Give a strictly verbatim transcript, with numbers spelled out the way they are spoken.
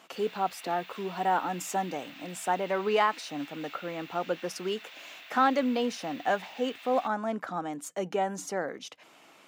K-pop star Koo Hara on Sunday incited a reaction from the Korean public this week. Condemnation of hateful online comments again surged.